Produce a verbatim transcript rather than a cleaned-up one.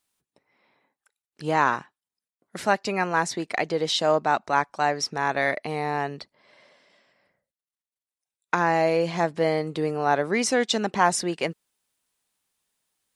Yeah. Reflecting on last week, I did a show about Black Lives Matter, and I have been doing a lot of research in the past week, and